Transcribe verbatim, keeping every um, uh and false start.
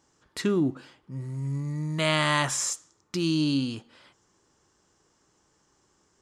Too nasty.